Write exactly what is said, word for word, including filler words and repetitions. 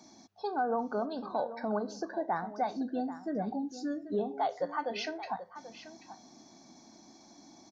天鹅绒革命后成为斯柯达在一边私人公司，也改革它的生产。